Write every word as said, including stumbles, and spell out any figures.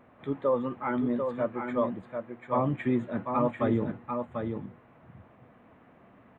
two thousand armed men scattered throughout the palm trees and Al Fayoum.